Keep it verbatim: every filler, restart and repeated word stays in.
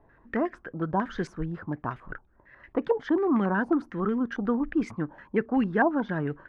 текст, додавши своїх метафор. Таким чином ми разом створили чудову пісню, яку, я вважаю,